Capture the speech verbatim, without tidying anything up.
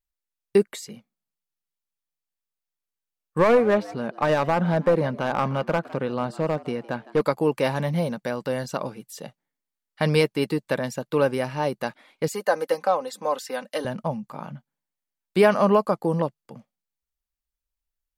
yksi. Roy Ressler ajaa varhain perjantai-aamuna traktorillaan soratietä, joka kulkee hänen heinäpeltojensa ohitse. Hän miettii tyttärensä tulevia häitä ja sitä, miten kaunis morsian Ellen onkaan. Pian on lokakuun loppu.